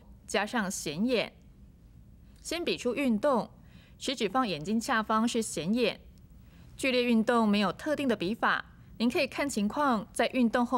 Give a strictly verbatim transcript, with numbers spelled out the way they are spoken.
加上显眼。先比出运动，食指放眼睛下方是显眼。剧烈运动没有特定的比法，您可以看情况在运动后